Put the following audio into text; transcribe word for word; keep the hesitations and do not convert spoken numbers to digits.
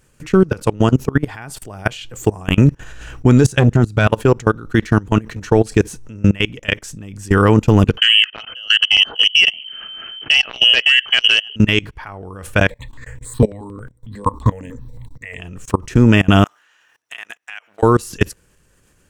That's a one three has flash, flying. When this enters the battlefield, target creature opponent controls gets neg X, neg zero until end of neg power effect for your opponent. And for two mana, and at worst, it's